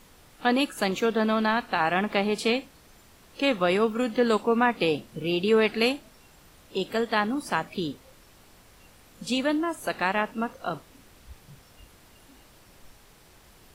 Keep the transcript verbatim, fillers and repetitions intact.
અનેક સંશોધનોના તારણ કહે છે કે વયોવૃદ્ધ લોકો માટે રેડિયો એટલે એકલતાનું સાથી. જીવનમાં સકારાત્મક અભ